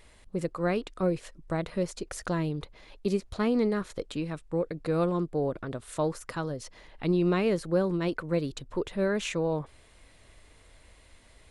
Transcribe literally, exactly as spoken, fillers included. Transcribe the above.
With a great oath, Bradhurst exclaimed, "It is plain enough that you have brought a girl on board under false colours, and you may as well make ready to put her ashore."